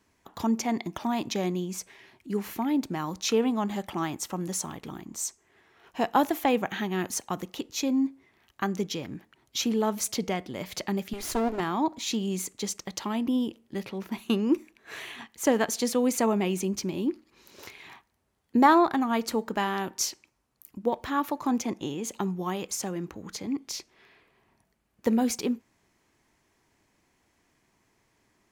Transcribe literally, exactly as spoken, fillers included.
content and client journeys, you'll find Mel cheering on her clients from the sidelines. Her other favourite hangouts are the kitchen and the gym. She loves to deadlift, and if you saw Mel, she's just a tiny little thing. So that's just always so amazing to me. Mel and I talk about what powerful content is and why it's so important. The most important